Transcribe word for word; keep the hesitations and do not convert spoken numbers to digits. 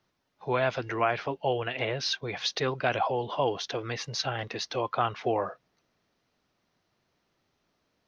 Whoever the rightful owner is, we've still got a whole host of missing scientists to account for.